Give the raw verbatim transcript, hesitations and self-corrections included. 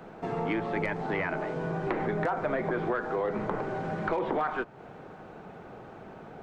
Use against the enemy. We've got to make this work, Gordon. Coast Watchers